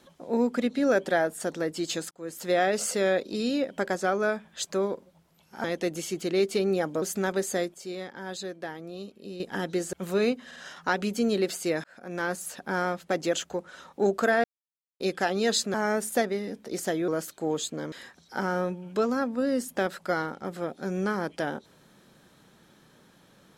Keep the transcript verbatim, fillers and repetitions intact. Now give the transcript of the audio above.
укрепила трансатлантическую связь и показала, что это десятилетие не было на высоте ожиданий. И обез... вы объединили всех нас в поддержку Украины. И, конечно, Совет и Союз было скучным. Была выставка в НАТО.